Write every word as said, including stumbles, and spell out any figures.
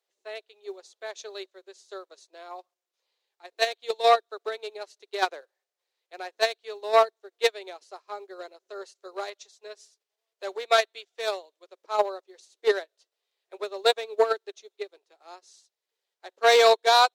thanking you especially for this service now. I thank you, Lord, for bringing us together. And I thank you, Lord, for giving us a hunger and a thirst for righteousness, that we might be filled with the power of your Spirit and with the living word that you've given to us. I pray, O God,